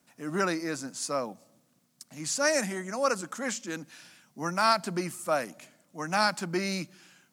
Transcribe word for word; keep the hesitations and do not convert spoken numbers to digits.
It really isn't so. He's saying here, you know what, as a Christian, we're not to be fake. We're not to be